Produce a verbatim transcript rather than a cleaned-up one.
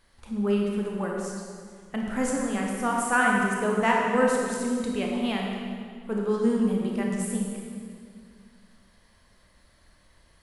and waited for the worst, and presently I saw signs as though that worst were soon to be at hand, for the balloon had begun to sink.